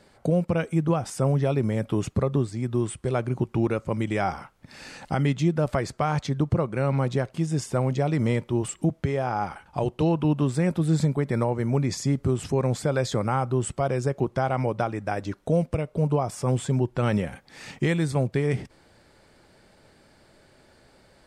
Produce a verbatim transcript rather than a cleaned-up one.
compra e doação de alimentos produzidos pela agricultura familiar. A medida faz parte do Programa de Aquisição de Alimentos, o P A A. Ao todo, duzentos e cinquenta e nove municípios foram selecionados para executar a modalidade compra com doação simultânea. Eles vão ter